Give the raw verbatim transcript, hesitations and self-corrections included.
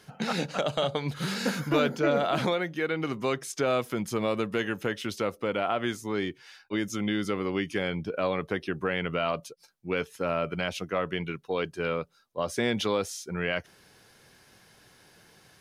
um, but uh, I want to get into the book stuff and some other bigger picture stuff. But uh, obviously, we had some news over the weekend I want to pick your brain about with uh, the National Guard being deployed to Los Angeles and react.